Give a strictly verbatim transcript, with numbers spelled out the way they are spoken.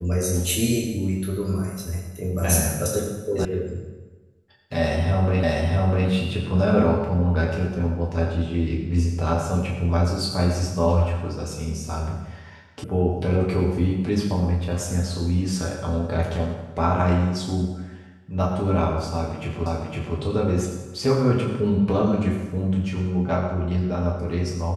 mais antigo e tudo mais, né? Tem bas- É, bastante coisa. é, realmente, é, realmente, tipo, na Europa, um lugar que eu tenho vontade de visitar são, tipo, mais os países nórdicos, assim, sabe? Tipo, pelo que eu vi, principalmente, assim, a Suíça é um lugar que é um paraíso natural, sabe? Tipo, sabe? Tipo, toda vez, se eu ver, tipo, um plano de fundo de um lugar bonito da natureza,